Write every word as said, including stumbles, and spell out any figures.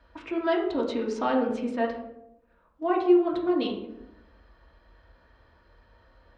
After a moment or two of silence, he said, "Why do you want money?"